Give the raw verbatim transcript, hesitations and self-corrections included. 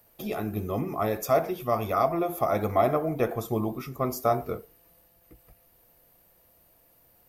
Energie angenommen, eine zeitlich variable Verallgemeinerung der kosmologischen Konstante.